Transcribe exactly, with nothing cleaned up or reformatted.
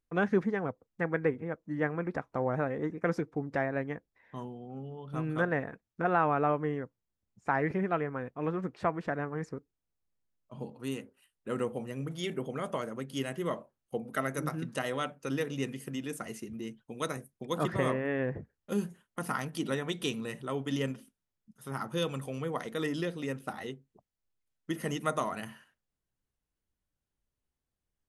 ตอนนั้นคือพี่ยังแบบยังเป็นเด็กที่แบบยังไม่รู้จักโตเท่าไหร่เอ้ยก็รู้สึกภูมิใจอะไรเงี้ยโอ้คอืรับครับมนั่นแหละแล้วเราอ่ะเรามีแบบสายวิทย์ที่เราเรียนมาเนี่ยเรารู้สึกชอบวิชานั้นมากที่สุดโอ้โหพี่เดี๋ยวเดี๋ยวผมยังเมื่อกี้เดี๋ยวผมเล่าต่อจากเมื่อกี้นะที่แบบผมกำลังจะอือฮึตัดสินใจว่าจะเลือกเรียนวิทย์คณิตหรือสายศิลป์ดีผมก็ตัดผมก็โอเคคิดว่าแบบเออภาษาอังกฤษเรายังไม่เก่งเลยเราไปเรียนสถาเพิ่มมันคงไม่ไหวก็เลยเลือกเรียนสายวิทย์คณิตมาต่อเนี่ย